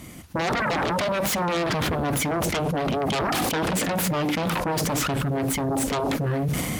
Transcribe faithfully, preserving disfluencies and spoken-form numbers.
Neben dem internationalen Reformationsdenkmal in Genf gilt es als weltweit größtes Reformationsdenkmal.